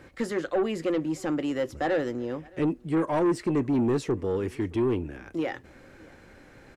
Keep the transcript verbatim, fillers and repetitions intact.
Because there's always going to be somebody that's better than you. And you're always going to be miserable if you're doing that. Yeah.